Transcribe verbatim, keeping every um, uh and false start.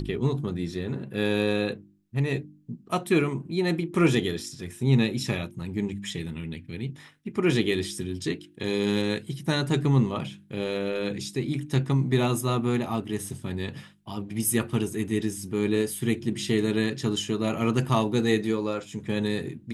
Okey, unutma diyeceğini. Ee, hani atıyorum yine bir proje geliştireceksin. Yine iş hayatından günlük bir şeyden örnek vereyim. Bir proje geliştirilecek. Ee, iki tane takımın var. Ee, işte ilk takım biraz daha böyle agresif, hani abi biz yaparız ederiz, böyle sürekli bir şeylere çalışıyorlar. Arada kavga da ediyorlar çünkü hani